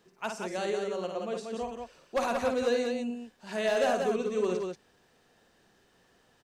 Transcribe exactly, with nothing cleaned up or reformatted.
casriga iyadana la dhamaystiro waxa kamid ah in hay'adaha dawladda wada